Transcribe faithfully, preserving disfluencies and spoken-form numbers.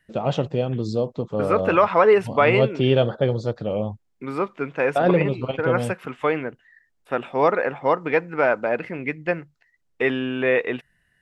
في عشر ايام بالظبط، ف بالظبط، اللي هو حوالي مواد اسبوعين. تقيله محتاجه مذاكره، اه. بالظبط، انت اقل من اسبوعين اسبوعين وتلاقي كمان. نفسك في الفاينل. فالحوار الحوار بجد بقى, بقى رخم جدا. ال...